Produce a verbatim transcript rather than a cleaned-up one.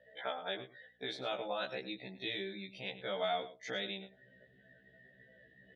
time. There's not a lot that you can do. You can't go out trading